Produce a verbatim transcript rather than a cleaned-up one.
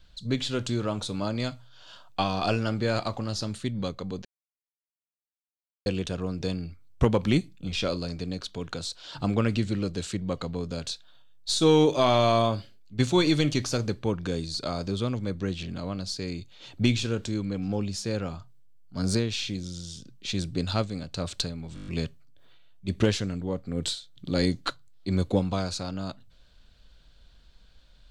big shout out to you Ranksomania. Uh, alinambia akona some feedback about the later on, then probably inshallah in the next podcast I'm gonna give you a lot of the feedback about that. So uh before we even kickstart the pod, guys, uh there's one of my brethren. I wanna say big shout out to you, Molly Sarah. Manze, she's she's been having a tough time of late, depression and whatnot, like imekuwa mbaya sana.